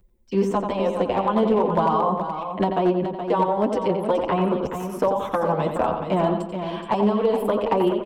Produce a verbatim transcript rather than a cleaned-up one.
do something, it's like I want to do it well, and if I don't, it's like I'm so hard on myself. And I notice like I